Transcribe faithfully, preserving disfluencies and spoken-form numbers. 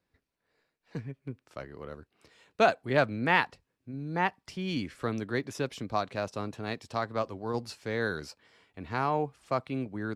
Fuck it, whatever. But we have Matt, Matt T from the Great Deception podcast on tonight to talk about the World's Fairs and how fucking weird